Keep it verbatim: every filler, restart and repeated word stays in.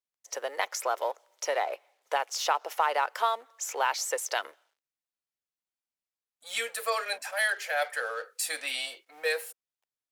to the next level today. That's shopify.com slash system. You devote an entire chapter to the myth